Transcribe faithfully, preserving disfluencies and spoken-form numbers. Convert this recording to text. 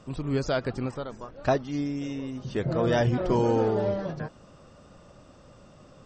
sulhu yasa aka ci nasara ba. Kaji Shekau ya hito